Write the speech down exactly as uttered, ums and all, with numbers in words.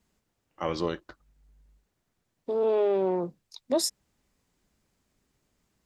على ذوقك. مم. بص،